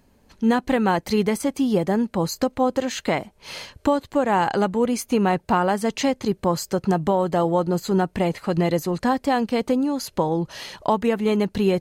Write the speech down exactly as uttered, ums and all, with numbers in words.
naprema trideset jedan posto podrške. Potpora laburistima je pala za četiri postotna boda u odnosu na prethodne rezultate ankete Newspoll, objavljene prije